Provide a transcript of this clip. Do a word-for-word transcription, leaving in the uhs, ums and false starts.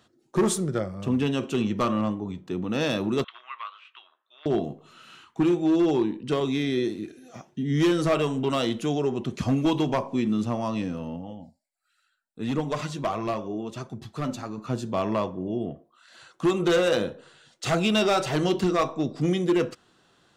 그렇습니다. 정전협정 위반을 한 거기 때문에 우리가 도움을 받을 수도 없고, 그리고 저기 유엔 사령부나 이쪽으로부터 경고도 받고 있는 상황이에요. 이런 거 하지 말라고, 자꾸 북한 자극하지 말라고. 그런데 자기네가 잘못해갖고 국민들의